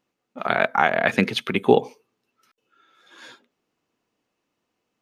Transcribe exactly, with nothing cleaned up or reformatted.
I, I think it's pretty cool.